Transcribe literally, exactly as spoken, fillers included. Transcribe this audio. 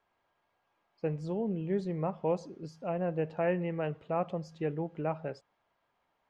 Sein Sohn Lysimachos ist einer der Teilnehmer in Platons Dialog Laches.